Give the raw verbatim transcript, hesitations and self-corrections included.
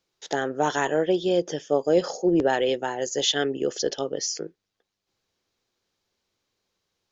و قراره یه اتفاقای خوبی برای ورزشم بیفته تابستون.